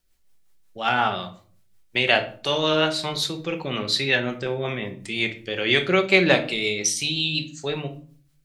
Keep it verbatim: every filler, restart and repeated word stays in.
Wow. Mira, todas son súper conocidas, no te voy a mentir, pero yo creo que la que sí fue mu-